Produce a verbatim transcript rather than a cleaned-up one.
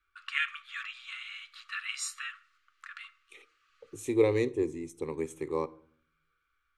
Che migliorie gli dareste? Capì? Sicuramente esistono queste cose.